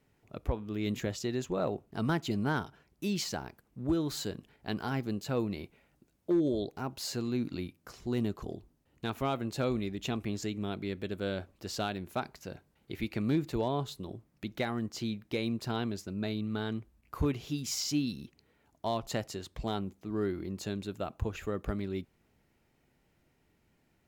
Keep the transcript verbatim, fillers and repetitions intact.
are probably interested as well. Imagine that. Isak, Wilson and Ivan Toney, all absolutely clinical. Now for Ivan Toney, the Champions League might be a bit of a deciding factor. If he can move to Arsenal, be guaranteed game time as the main man, could he see Arteta's plan through in terms of that push for a Premier League?